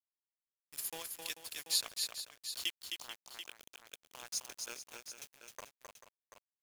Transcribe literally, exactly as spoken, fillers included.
Before you get, get shot, shot, keep, keep on, keep on,